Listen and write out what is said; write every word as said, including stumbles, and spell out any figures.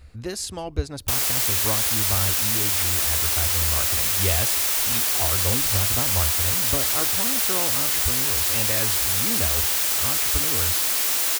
This small business podcast is brought to you by E A G Advertising and Marketing. Yes, we are going to talk about marketing, but our clients are all entrepreneurs. And as you know, entrepreneurs